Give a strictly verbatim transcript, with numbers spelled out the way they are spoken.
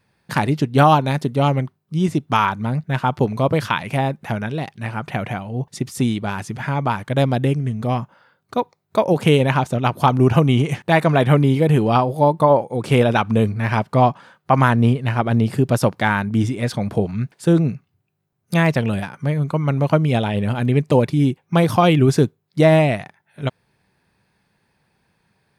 ขายที่จุดยอดนะจุดยอดมันยี่สิบบาทมั้งนะครับผมก็ไปขายแค่แถวนั้นแหละนะครับแถวแถวสิบสี่บาทสิบห้าบาทก็ได้มาเด้งหนึ่งก็ก็ก็โอเคนะครับสำหรับความรู้เท่านี้ได้กำไรเท่านี้ก็ถือว่าก็ก็โอเคระดับหนึ่งนะครับก็ประมาณนี้นะครับอันนี้คือประสบการณ์ บี ซี เอส ของผมซึ่งง่ายจังเลยอ่ะไม่ก็มันไม่ค่อยมีอะไรเนอะอันนี้เป็นตัวที่ไม่ค่อยรู้สึกแย่